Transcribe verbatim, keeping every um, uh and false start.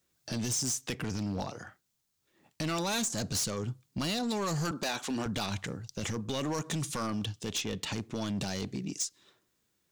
and this is thicker than water. In our last episode, my Aunt Laura heard back from her doctor that her blood work confirmed that she had type one diabetes.